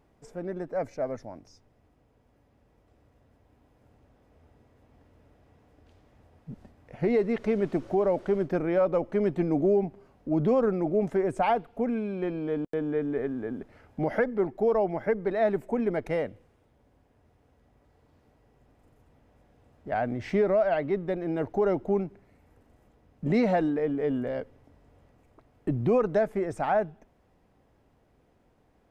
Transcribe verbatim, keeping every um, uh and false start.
فانيلة قفشه يا باشمهندس. هي دي قيمه الكوره وقيمه الرياضه وقيمه النجوم ودور النجوم في اسعاد كل محب الكوره ومحب الاهلي في كل مكان. يعني شيء رائع جدا ان الكوره يكون ليها الدور ده في اسعاد